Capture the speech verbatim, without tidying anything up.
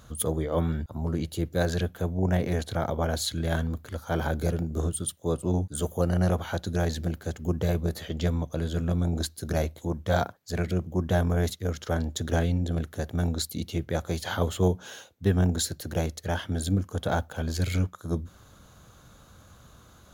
ጸዊዖም ሙሉ ኢትዮጵያ ዝርከቡ ናይ ኤርትራ ኣባላት ስለያን ምክልኻል ሃገርን ብህጹጽ ክወጹ ዝኾነ ንረብሓ ትግራይ ዝምልከት ጉዳይ በቲ ሕጂ መቐለ ዘሎ መንግስቲ ትግራይ ክውዳእ ዝርርብ ጉዳይ መሬት ኤርትራን ትግራይን ዝምልከት መንግስቲ ኢትዮጵያ ከይተሓውሶ ብመንግስቲ ትግራይ ጥራሕ ምዝምልከቱ ኣካል ዝርርብ ክግብ